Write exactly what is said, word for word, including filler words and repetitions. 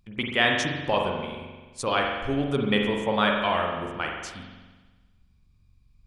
It began to bother me, so I pulled the metal from my arm with my teeth.